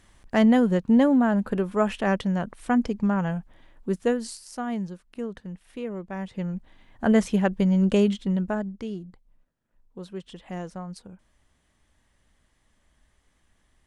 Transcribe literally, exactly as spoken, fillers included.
I know that no man could have rushed out in that frantic manner, with those signs of guilt and fear about him, unless he had been engaged in a bad deed, was Richard Hare's answer.